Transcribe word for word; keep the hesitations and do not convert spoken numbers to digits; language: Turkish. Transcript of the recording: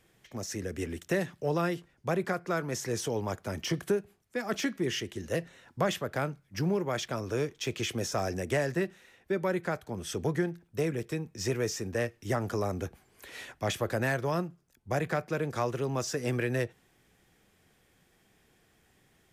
Çıkmasıyla birlikte olay barikatlar meselesi olmaktan çıktı ve açık bir şekilde Başbakan Cumhurbaşkanlığı çekişmesi haline geldi ve barikat konusu bugün devletin zirvesinde yankılandı. Başbakan Erdoğan barikatların kaldırılması emrini